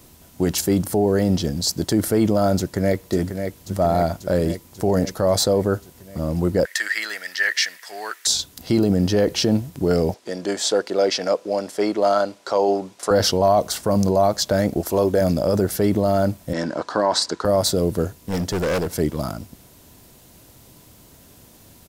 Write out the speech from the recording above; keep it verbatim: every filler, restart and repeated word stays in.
which feed four engines. The two feed lines are connected, connected via a four-inch crossover. Um, we've got two helium injection ports. Helium injection will induce circulation up one feed line. Cold, fresh LOX from the LOX tank will flow down the other feed line and across the crossover into the other feed line.